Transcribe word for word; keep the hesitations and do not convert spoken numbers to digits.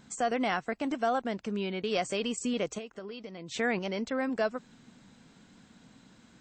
Southern African Development Community S A D C to take the lead in ensuring an interim government